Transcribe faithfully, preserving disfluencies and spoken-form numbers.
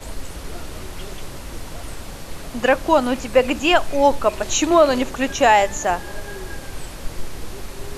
Дракон, у тебя где око? Почему оно не включается?